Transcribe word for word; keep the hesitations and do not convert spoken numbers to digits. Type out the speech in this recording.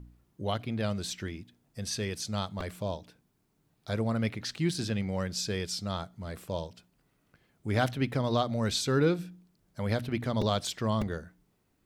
walking down the street and say it's not my fault. I don't want to make excuses anymore and say it's not my fault. We have to become a lot more assertive, and we have to become a lot stronger.